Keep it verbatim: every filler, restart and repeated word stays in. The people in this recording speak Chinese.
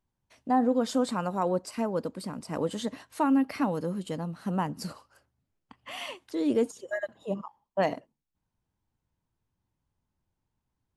那如果收藏的话，我拆我都不想拆，我就是放那看，我都会觉得很满足，这是一个奇怪的癖好。对，